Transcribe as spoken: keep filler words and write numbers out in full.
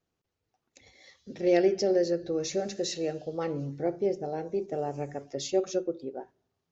Realitza les actuacions que se li encomanin pròpies de l'àmbit de la recaptació executiva.